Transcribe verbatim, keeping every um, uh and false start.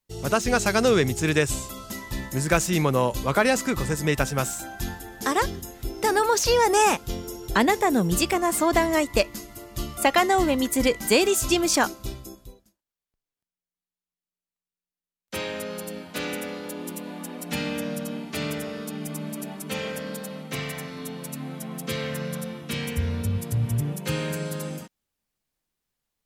私が坂上充です。難しいものを分かりやすくご説明いたします。あら、頼もしいわね。あなたの身近な相談相手、坂上充税理士事務所。